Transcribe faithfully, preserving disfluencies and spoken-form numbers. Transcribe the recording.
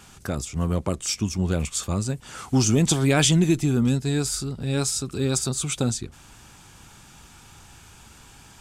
casos, na maior parte dos estudos modernos que se fazem, os doentes reagem negativamente a, esse, a, essa, a essa substância.